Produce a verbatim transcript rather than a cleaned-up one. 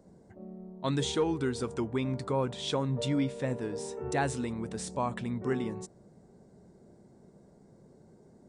On the shoulders of the winged god shone dewy feathers, dazzling with a sparkling brilliance.